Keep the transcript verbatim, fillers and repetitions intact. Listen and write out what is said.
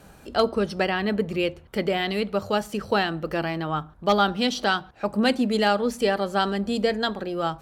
ئەو کۆچبەرانە بدرێت کە دەیانەوێت بەخواستی خۆیان بگەڕێنەوە. بەڵام هێشتا حکوومەتی بیلاڕووسیا ڕەزامەندی دەرنەبڕیوە